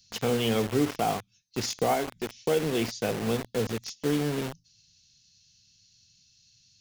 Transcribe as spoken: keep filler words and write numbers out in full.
Antonio Rufo described the friendly settlement as extremely